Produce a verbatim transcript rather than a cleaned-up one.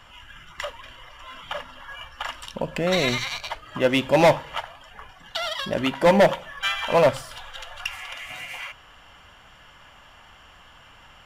Ok. Ya vi cómo. Ya vi cómo. Vámonos.